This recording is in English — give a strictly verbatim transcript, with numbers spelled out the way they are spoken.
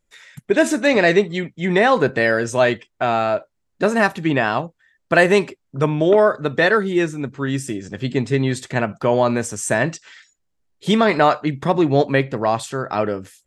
But that's the thing, and I think you you nailed it there, is like, uh, doesn't have to be now, but I think the more, the better he is in the preseason, if he continues to kind of go on this ascent, he might not, he probably won't make the roster out of